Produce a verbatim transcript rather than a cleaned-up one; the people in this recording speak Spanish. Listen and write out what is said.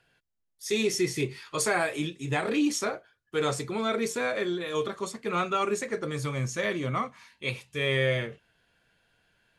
Sí, sí, sí. O sea, y, y da risa, pero así como da risa, el- otras cosas que nos han dado risa que también son en serio, ¿no? Este.